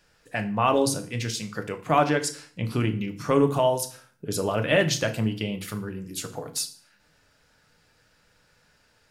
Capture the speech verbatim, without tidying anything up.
and models of interesting crypto projects, including new protocols. There's a lot of edge that can be gained from reading these reports.